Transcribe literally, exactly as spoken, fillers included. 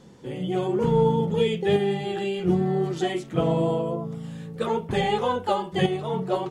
Ayant l'oubli des rilouges éclats, canter, en canter, en canter.